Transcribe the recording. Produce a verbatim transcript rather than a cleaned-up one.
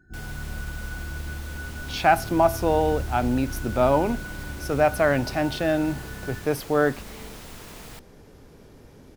Chest muscle um, meets the bone, so that's our intention with this work.